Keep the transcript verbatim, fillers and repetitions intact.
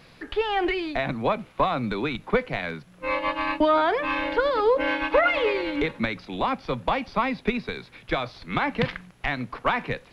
Candy. And what fun to eat Quick has. One, two, three. It makes lots of bite-sized pieces. Just smack it and crack it.